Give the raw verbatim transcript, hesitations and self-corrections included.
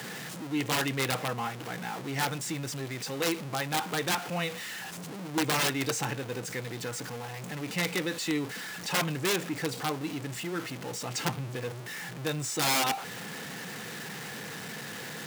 we've already made up our mind by now. We haven't seen this movie till late, and by not by that point, we've already decided that it's going to be Jessica Lange. And we can't give it to Tom and Viv because probably even fewer people saw Tom and Viv than saw